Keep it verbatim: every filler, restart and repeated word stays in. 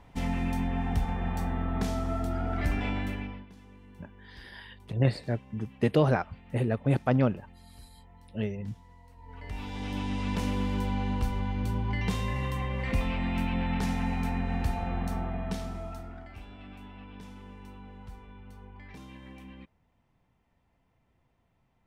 Tenés de, de todos lados, es la comida española. Eh,